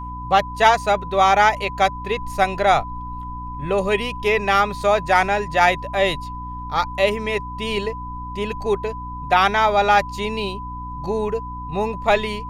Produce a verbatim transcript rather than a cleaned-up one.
बच्चासभ द्वारा एकत्रित संग्रह, लोहड़ी के नामसँ जानल जाइत अछि आ एहिमे तिल, तिलकुट, दानावला चीनी, गुड़, मूंगफली